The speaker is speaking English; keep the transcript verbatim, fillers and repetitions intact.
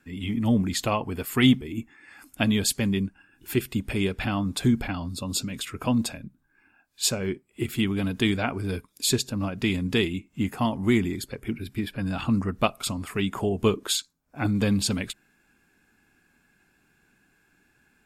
You normally start with a freebie and you're spending fifty p a pound, two pounds on some extra content. So if you were going to do that with a system like D and D, you can't really expect people to be spending a hundred bucks on three core books and then some extra.